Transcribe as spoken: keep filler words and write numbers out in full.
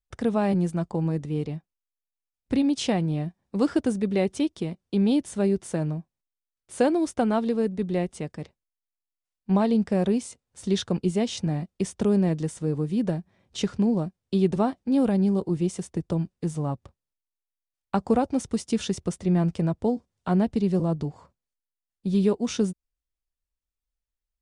открывая незнакомые двери. Примечание. Выход из библиотеки имеет свою цену. Цену устанавливает библиотекарь. Маленькая рысь, слишком изящная и стройная для своего вида, чихнула и едва не уронила увесистый том из лап. Аккуратно спустившись по стремянке на пол, она перевела дух. Ее уши